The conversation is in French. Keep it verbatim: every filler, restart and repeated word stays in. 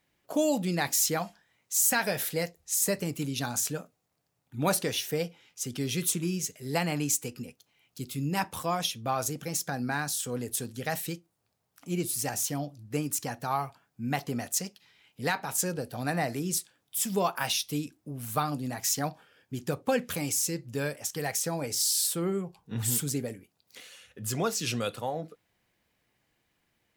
cours d'une action, ça reflète cette intelligence-là. Moi, ce que je fais, c'est que j'utilise l'analyse technique, qui est une approche basée principalement sur l'étude graphique et l'utilisation d'indicateurs mathématiques. Et là, à partir de ton analyse, tu vas acheter ou vendre une action, mais tu n'as pas le principe de est-ce que l'action est sûre mm-hmm. ou sous-évaluée. Dis-moi si je me trompe.